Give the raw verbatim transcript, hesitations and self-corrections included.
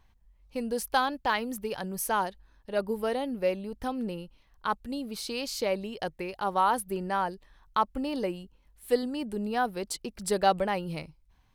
Hindustan Times ਦੇ ਅਨੁਸਾਰ, ਰਘੁਵਰਨ ਵੇਲਯੁਥਮ ਨੇ ਆਪਣੀ ਵਿਸ਼ੇਸ਼ ਸ਼ੈਲੀ ਅਤੇ ਆਵਾਜ਼ ਦੇ ਨਾਲ ਆਪਣੇ ਲਈ ਫ਼ਿਲਮੀ ਦੁਨੀਆ ਵਿੱਚ ਇੱਕ ਜਗ੍ਹਾ ਬਣਾਈ ਹੈ।